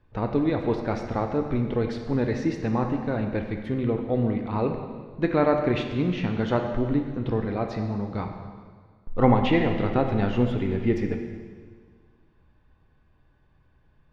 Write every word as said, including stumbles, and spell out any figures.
tatălui a fost castrată printr-o expunere sistematică a imperfecțiunilor omului alb, declarat creștin și angajat public într-o relație monogamă. Romancieri au tratat neajunsurile vieții de